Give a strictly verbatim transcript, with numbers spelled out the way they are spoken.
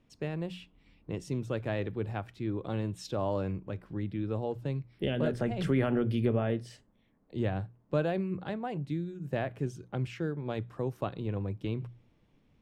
Spanish. And it seems like I would have to uninstall and like redo the whole thing. Yeah, but, that's like hey, three hundred gigabytes. Yeah, but I'm I might do that because I'm sure my profile, you know, my game